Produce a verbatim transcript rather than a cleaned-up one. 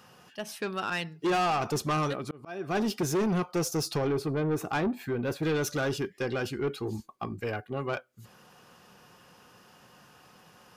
Das führen wir ein. Ja, das machen wir. Also, weil, weil ich gesehen habe, dass das toll ist. Und wenn wir es einführen, das ist wieder das gleiche, der gleiche Irrtum am Werk. Ne? Weil